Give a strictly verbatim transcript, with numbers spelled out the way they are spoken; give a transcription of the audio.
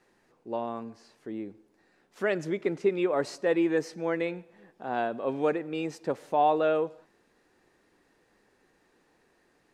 longs for you. Friends, we continue our study this morning uh, of what it means to follow